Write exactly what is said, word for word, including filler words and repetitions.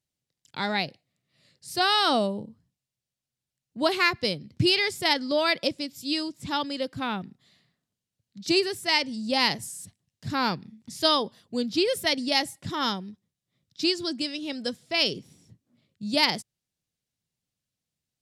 All right. So what happened? Peter said, Lord, if it's you, tell me to come. Jesus said, yes, come. So when Jesus said, yes, come, Jesus was giving him the faith. Yes.